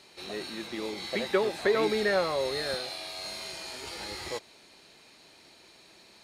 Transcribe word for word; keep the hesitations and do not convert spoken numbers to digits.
Use the old feet don't fail me now, yeah.